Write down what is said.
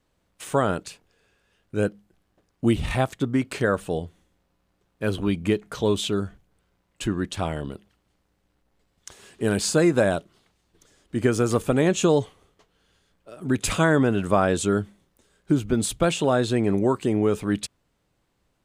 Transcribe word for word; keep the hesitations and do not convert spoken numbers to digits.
front that we have to be careful as we get closer to retirement. And I say that because as a financial retirement advisor who's been specializing in working with retirees